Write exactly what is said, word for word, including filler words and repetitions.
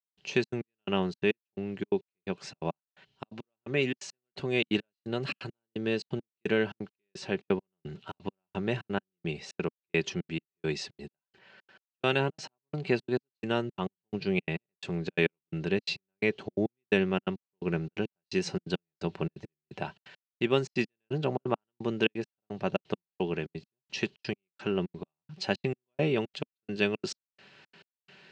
최승민 아나운서의 종교개혁사와 아브라함의 일생을 통해 일하시는 하나님의 손길을 함께 살펴보는 아브라함의 하나님이 새롭게 준비되어 있습니다. 주안의 하나 사부는 계속해서 지난 방송 중에 시청자 여러분들의 신앙에 도움이 될 만한 프로그램들을 다시 선정해서 보내드립니다. 이번 시즌에는 정말 많은 분들에게 사랑받았던 프로그램이죠. 최충희 칼럼과 자신과의 영적 전쟁을